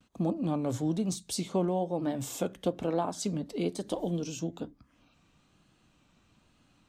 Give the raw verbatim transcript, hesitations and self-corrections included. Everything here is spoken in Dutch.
Ik moet naar een voedingspsycholoog om mijn fucked-up relatie met eten te onderzoeken.